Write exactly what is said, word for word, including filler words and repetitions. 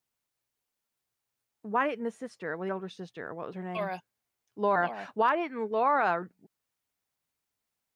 Why didn't the sister, well, the older sister, what was her name? Laura. Laura. Laura. Why didn't Laura